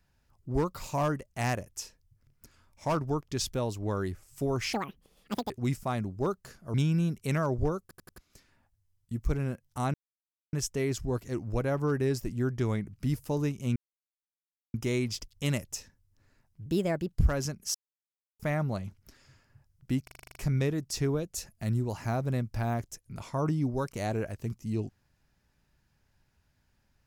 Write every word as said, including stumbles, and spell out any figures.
Work hard at it. Hard work dispels worry for sure. I think that we find work or meaning in our work. You put in an honest day's work at whatever it is that you're doing. Be fully engaged in it. Be there, be present, family. Be committed to it, and you will have an impact. And the harder you work at it, I think that you'll